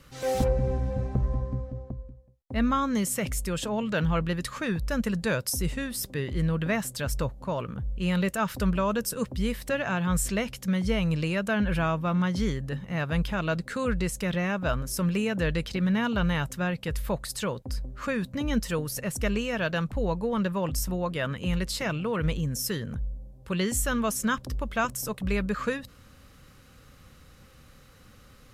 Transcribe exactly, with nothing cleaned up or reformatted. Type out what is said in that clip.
En man i sextioårsåldern har blivit skjuten till döds i Husby i nordvästra Stockholm. Enligt Aftonbladets uppgifter är han släkt med gängledaren Rawa Majid, även kallad kurdiska räven, som leder det kriminella nätverket Foxtrot. Skjutningen tros eskalera den pågående våldsvågen enligt källor med insyn. Polisen var snabbt på plats och blev beskjuten